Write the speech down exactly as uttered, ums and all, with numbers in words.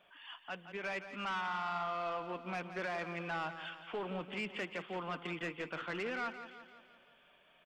отбирать на... Вот мы отбираем и на форму тридцать, а форма тридцать это холера.